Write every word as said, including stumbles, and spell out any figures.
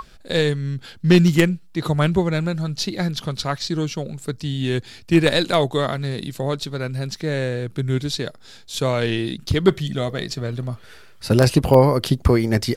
Øhm, men igen, det kommer an på, hvordan man håndterer hans kontraktsituation, fordi øh, det er da alt afgørende i forhold til, hvordan han skal benyttes her. Så øh, kæmpe pil opad til Valdemar. Så lad os lige prøve at kigge på en af de